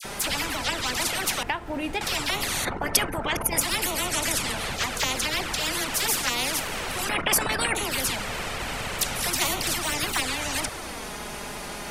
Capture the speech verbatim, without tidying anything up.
ছটা কুড়িতে ট্রেনটা হচ্ছে ভোপাল স্টেশনে ঢোকার কথা ছিল, আর তার জায়গায় ট্রেন হচ্ছে সাড়ে পনেরো একটা সময় করে ঢুকেছে। তো যাই হোক কিছু কারণে ফাইনালি